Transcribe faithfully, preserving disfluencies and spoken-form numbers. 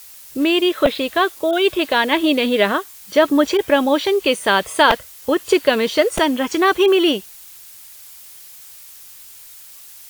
मेरी खुशी का कोई ठिकाना ही नहीं रहा जब मुझे प्रमोशन के साथ साथ उच्च कमीशन संरचना भी मिली।